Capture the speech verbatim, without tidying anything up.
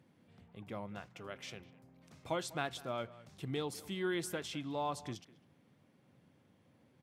and go in that direction. Post-match though, Camille's furious that she lost because